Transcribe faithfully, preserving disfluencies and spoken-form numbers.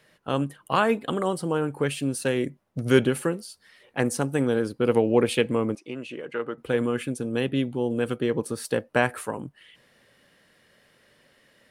Um, I, I'm going to answer my own question and say the difference, and something that is a bit of a watershed moment in G I. Joburg Play Motions, and maybe we'll never be able to step back from,